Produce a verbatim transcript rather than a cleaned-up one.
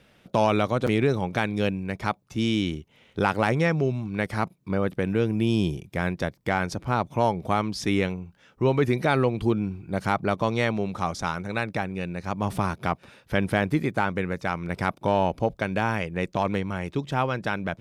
ตอนเราก็จะมีเรื่องของการเงินนะครับที่หลากหลายแง่มุมนะครับไม่ว่าจะเป็นเรื่องหนี้การจัดการสภาพคล่องความเสี่ยงรวมไปถึงการลงทุนนะครับแล้วก็แง่มุมข่าวสารทางด้านการเงินนะครับมาฝากกับแฟนๆที่ติดตามเป็นประจำนะครับก็พบกันได้ในตอนใหม่ๆทุกเช้าวันจันทร์แบบ